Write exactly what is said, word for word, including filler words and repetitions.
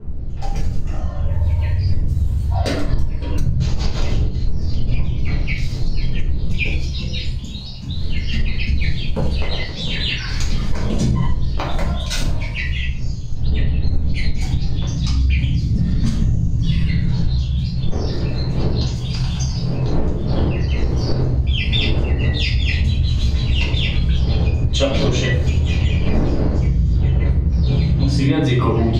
Čaptoši. Musí viac je kohúti.